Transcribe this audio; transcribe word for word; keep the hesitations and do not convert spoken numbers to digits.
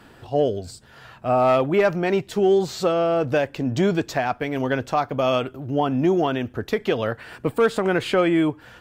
holes. Uh, we have many tools uh, that can do the tapping, and we're going to talk about one new one in particular. But first I'm going to show you